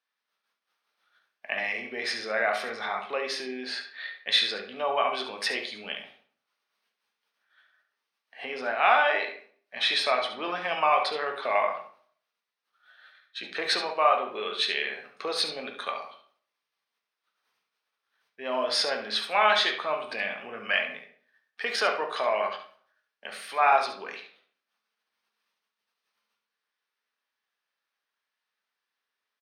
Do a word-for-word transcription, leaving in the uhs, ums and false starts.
And he basically said, I got friends in high places. And she's like, you know what? I'm just going to take you in. And he's like, all right. And she starts wheeling him out to her car. She picks him up out of the wheelchair, puts him in the car. Then all of a sudden, this flying ship comes down with a magnet, picks up her car, and flies away.